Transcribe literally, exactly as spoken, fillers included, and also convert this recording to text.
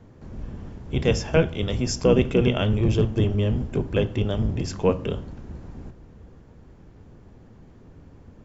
It has held in a historically unusual premium to platinum this quarter.